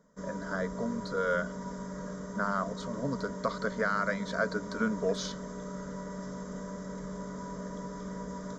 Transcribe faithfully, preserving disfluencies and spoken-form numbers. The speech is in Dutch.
En hij komt uh, na zo'n honderdtachtig jaar eens uit het Drunbos.